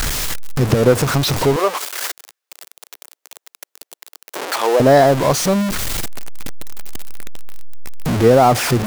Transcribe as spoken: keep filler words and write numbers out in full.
الدوريات الخمسة الكبرى هو لاعب اصلا بيلعب في